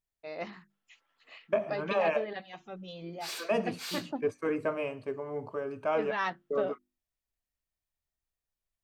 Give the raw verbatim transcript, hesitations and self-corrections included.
eh, Beh, non qualche lato è, della mia famiglia. non è difficile storicamente, comunque l'Italia è un periodo Esatto.